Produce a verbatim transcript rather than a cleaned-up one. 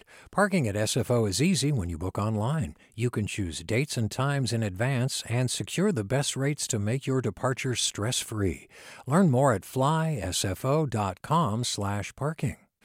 Parking at S F O is easy when you book online. You can choose dates and times in advance and secure the best rates to make your departure stress-free. Learn more at fly s f o dot com slash parking.